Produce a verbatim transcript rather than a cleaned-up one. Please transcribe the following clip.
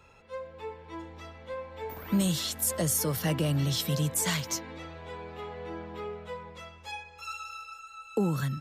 Nichts ist so vergänglich wie die Zeit. Uhren.